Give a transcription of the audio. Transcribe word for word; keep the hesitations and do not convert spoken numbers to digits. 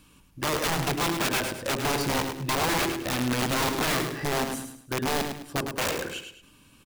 They are depicted as addressing the old and middle class, hence the need for prayers.